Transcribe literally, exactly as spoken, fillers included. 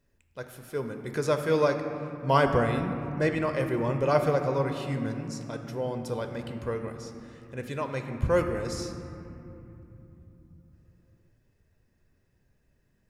Like fulfillment, because I feel like my brain, maybe not everyone, but I feel like a lot of humans are drawn to like making progress. And if you're not making progress,